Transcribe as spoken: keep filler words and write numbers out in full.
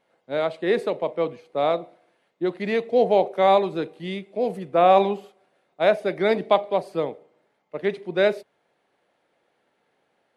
É, acho que esse é o papel do Estado. E eu queria convocá-los aqui, convidá-los a essa grande pactuação, para que a gente pudesse